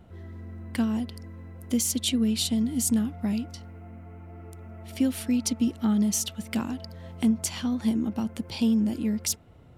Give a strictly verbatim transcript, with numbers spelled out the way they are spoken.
God, this situation is not right. Feel free to be honest with God and tell him about the pain that you're experiencing.